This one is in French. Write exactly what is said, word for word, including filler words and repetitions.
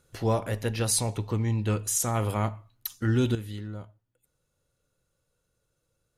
Poix est adjacente aux communes de Saint-Vrain, Leudeville,